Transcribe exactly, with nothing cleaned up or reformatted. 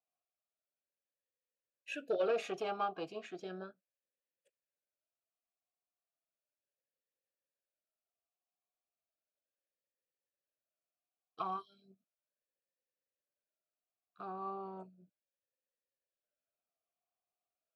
是国内时间吗？北京时间吗？哦哦。